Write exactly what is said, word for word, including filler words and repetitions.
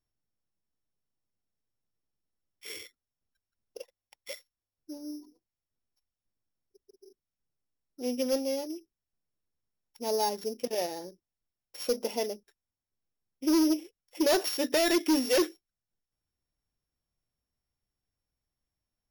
مم. يجي منه يعني. يلا عايزين كده تشد حيلك. نفس تارك الجيم.